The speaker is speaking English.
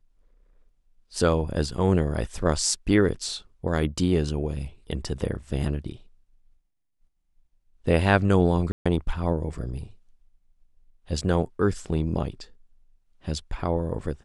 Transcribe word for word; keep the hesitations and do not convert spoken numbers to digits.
So, as owner, I thrust spirits or ideas away into their vanity. They have no longer any power over me, as no earthly might has power over them.